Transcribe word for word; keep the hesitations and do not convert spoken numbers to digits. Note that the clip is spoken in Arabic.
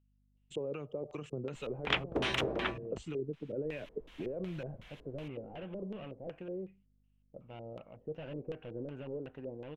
صغيره بتلعب كوره في مدرسه ولا حاجه حتى، بس لو دي تبقى ليا جامده. حته ثانيه، عارف برضه انا ساعات كده ايه بقى اشوف اغاني كده بتاع زمان زي ما بقول لك كده، يعني